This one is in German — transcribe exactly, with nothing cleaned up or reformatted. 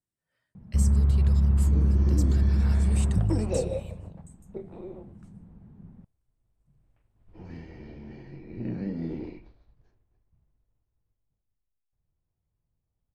Es wird jedoch empfohlen, das Präparat nüchtern einzunehmen.